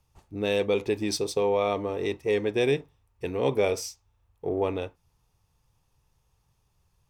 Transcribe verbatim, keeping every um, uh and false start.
nayaɓal tati so sowama e temedere e nogas wona